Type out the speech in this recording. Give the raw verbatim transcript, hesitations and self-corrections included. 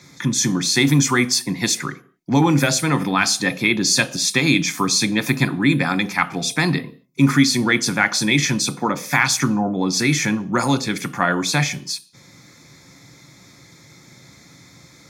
consumer savings rates in history. Low investment over the last decade has set the stage for a significant rebound in capital spending. Increasing rates of vaccination support a faster normalization relative to prior recessions.